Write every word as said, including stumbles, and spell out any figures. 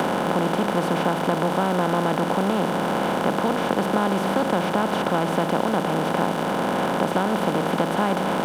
Politikwissenschaftler Bourama Mamadou Koné. Der Putsch ist Malis vierter Staatsstreich seit der Unabhängigkeit. Das Land verliert wieder Zeit,